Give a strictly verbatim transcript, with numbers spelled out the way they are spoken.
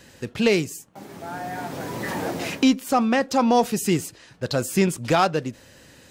the place. It's a metamorphosis that has since gathered its